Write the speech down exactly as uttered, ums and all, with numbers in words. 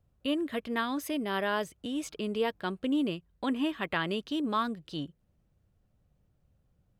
इन घटनाओं से नाराज़ ईस्ट इंडिया कंपनी ने उन्हें हटाने की माँग की।